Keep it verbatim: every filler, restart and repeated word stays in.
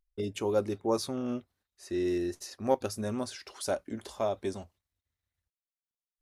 Et tu regardes les poissons, c'est, c'est- moi personnellement, je trouve ça ultra apaisant.